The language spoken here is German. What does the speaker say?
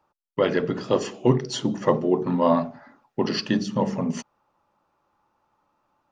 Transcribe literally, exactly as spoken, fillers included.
Weil der Begriff Rückzug verboten war, wurde stets nur von